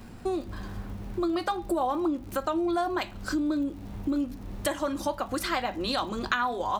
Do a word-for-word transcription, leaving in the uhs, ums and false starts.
มึงไม่ต้องกลัวว่ามึงจะต้องเริ่มใหม่คือมึงมึงจะทนคบกับผู้ชายแบบนี้หรอมึงเอาหรอ